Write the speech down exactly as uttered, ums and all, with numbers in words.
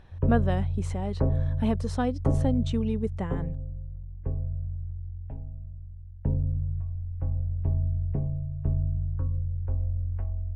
"Mother," he said, "I have decided to send Julie with Dan."